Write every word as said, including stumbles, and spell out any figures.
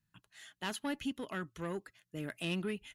That's why people are broke. They are angry